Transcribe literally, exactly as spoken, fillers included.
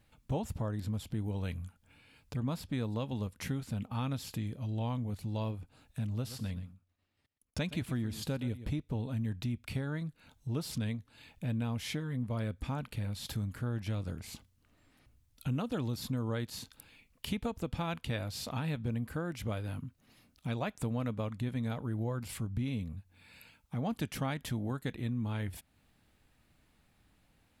Both parties must be willing. There must be a level of truth and honesty along with love and listening. listening. Thank, Thank you for you your study, study of people and your deep caring, listening, and now sharing via podcast to encourage others. Another listener writes, "Keep up the podcasts. I have been encouraged by them. I like the one about giving out rewards for being. I want to try to work it in my